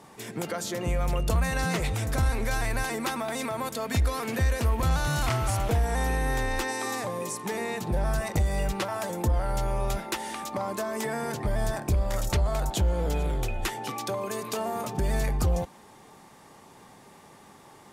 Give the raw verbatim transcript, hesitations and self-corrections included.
昔には戻れない、考えないまま今も飛び込んでるのは Space midnight in my world、 まだ夢の途中、一人飛び込む